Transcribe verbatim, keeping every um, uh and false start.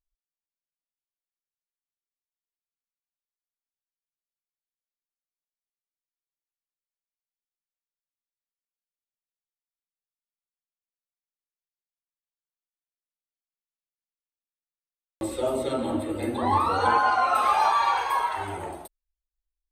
Salsa non